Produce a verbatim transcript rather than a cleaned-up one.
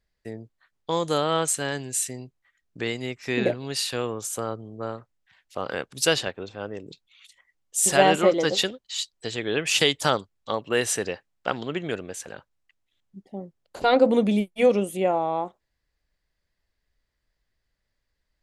O da sensin. Beni Biliyorum. kırmış olsan da. Falan. Evet, bu güzel şarkıdır, fena değildir. Güzel Serdar söyledin. Ortaç'ın ş- teşekkür ederim. Şeytan adlı eseri. Ben bunu bilmiyorum mesela. Tamam. Kanka bunu biliyoruz ya.